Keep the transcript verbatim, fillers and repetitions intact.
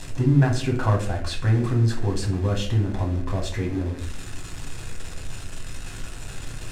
Then Master Carfax sprang from his horse and rushed in upon the prostrate Milly.